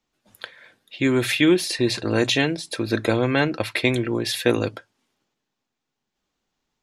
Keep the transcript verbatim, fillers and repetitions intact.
He refused his allegiance to the government of King Louis Philippe.